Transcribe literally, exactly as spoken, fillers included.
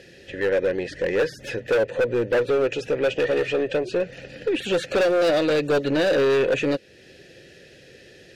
Czy wie Rada Miejska jest? Te obchody bardzo uroczyste w Lesznie, panie przewodniczący? Myślę, że skromne, ale godne. osiemnastego